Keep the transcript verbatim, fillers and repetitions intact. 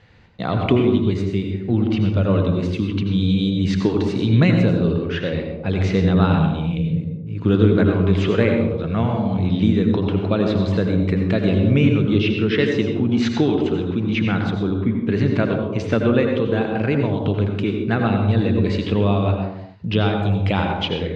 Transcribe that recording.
autori di queste ultime parole, di questi ultimi discorsi. In mezzo a loro c'è Alexei Navalny, i curatori parlano del suo record, no? Il leader contro il quale sono stati intentati almeno dieci processi, il cui discorso del quindici marzo, quello qui presentato, è stato letto da remoto perché Navalny all'epoca si trovava già in carcere.